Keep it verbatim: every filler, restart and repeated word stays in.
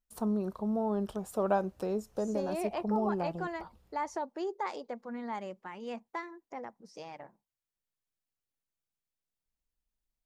También como en restaurantes Sí, venden así es como como, la es con la, arepa. la sopita y te ponen la arepa. Y está, te la pusieron.